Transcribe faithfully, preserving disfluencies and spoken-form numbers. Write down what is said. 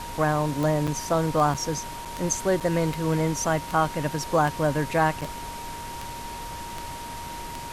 round lens sunglasses and slid them into an inside pocket of his black leather jacket.